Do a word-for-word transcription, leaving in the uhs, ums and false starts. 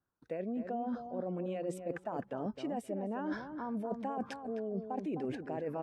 puternică, o Românie respectată și, de asemenea, am votat cu partidul care va